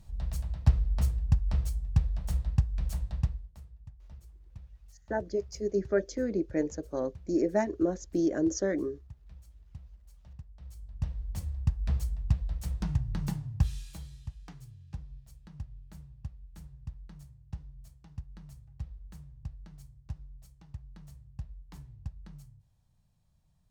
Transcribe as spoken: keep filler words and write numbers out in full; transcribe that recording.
Subject to the fortuity principle, the event must be uncertain.